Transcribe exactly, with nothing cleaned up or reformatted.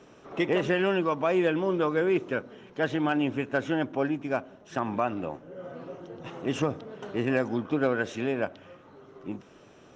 Es el único país del mundo que he visto que hace manifestaciones políticas zambando. Eso es de la cultura brasilera.